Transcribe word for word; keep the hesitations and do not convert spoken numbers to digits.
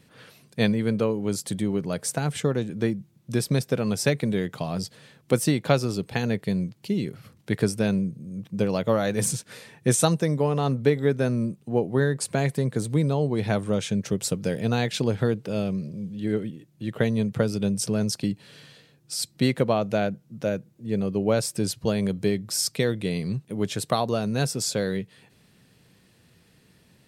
And even though it was to do with like staff shortage, they dismissed it on a secondary cause. But see, it causes a panic in Kyiv, because then they're like, all right, is, is something going on bigger than what we're expecting? Because we know we have Russian troops up there. And I actually heard um, U- Ukrainian President Zelensky speak about that, that, you know, the West is playing a big scare game, which is probably unnecessary.